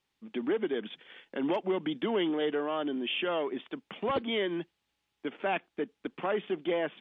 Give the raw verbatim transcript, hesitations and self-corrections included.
derivatives. And what we'll be doing later on in the show is to plug in the fact that the price of gas